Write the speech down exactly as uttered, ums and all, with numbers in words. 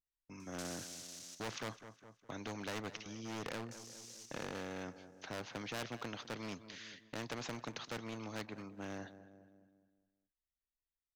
هم وفرة وعندهم لعيبة كتير قوي. آه فمش عارف ممكن نختار مين. يعني انت مثلا ممكن تختار مين مهاجم؟ آه